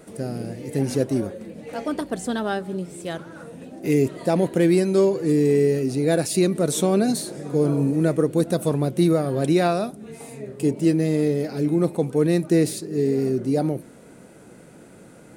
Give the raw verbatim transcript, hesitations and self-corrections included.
esta, esta iniciativa. ¿A cuántas personas va a beneficiar? Eh, estamos previendo eh, llegar a cien personas con una propuesta formativa variada que tiene algunos componentes, eh, digamos,